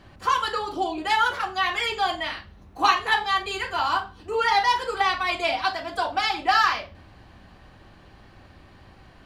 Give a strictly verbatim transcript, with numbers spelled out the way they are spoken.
เข้ามาดูถูกอยู่ได้ว่าทำงานไม่ได้เงินน่ะขวัญทำงานดีนักเหรอดูแลแม่ก็ดูแลไปเด็กเอาแต่ไปจบแม่อยู่ได้